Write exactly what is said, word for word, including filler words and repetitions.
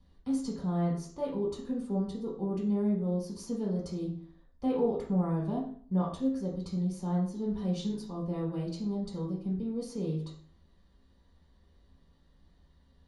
As to clients, they ought to conform to the ordinary rules of civility. They ought, moreover, not to exhibit any signs of impatience while they are waiting until they can be received.